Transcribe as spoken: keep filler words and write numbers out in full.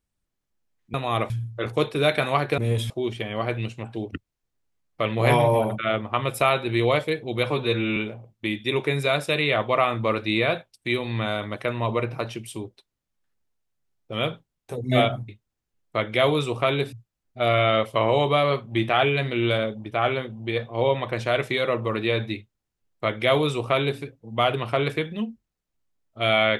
انا ما اعرف. الخط ده كان واحد كده ماشي. محوش، يعني واحد مش محبوش. اه فالمهم اه. آه، محمد سعد بيوافق وبياخد ال... بيديله كنز اثري عباره عن برديات فيهم آه، مكان مقبره حتشبسوت. تمام. تمام. فاتجوز وخلف. آه فهو بقى بيتعلم ال... بيتعلم بي... هو ما كانش عارف يقرا البرديات دي. فاتجوز وخلف، وبعد ما خلف ابنه آه